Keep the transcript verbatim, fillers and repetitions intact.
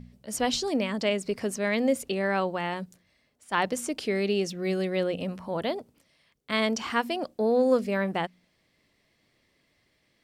especially nowadays because we're in this era where cybersecurity is really, really important, and having all of your investments